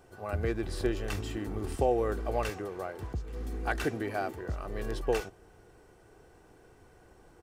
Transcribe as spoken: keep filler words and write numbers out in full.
When I made the decision to move forward, I wanted to do it right. I couldn't be happier. I mean, this boat